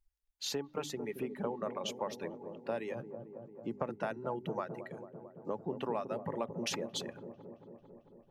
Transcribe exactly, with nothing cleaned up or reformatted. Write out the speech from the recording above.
sempre significa una resposta involuntària i, per tant, automàtica, no controlada per la consciència.